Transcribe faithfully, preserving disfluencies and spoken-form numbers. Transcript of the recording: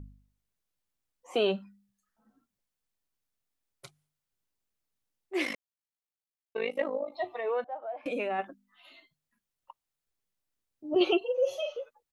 Sí. Tuviste muchas preguntas para llegar.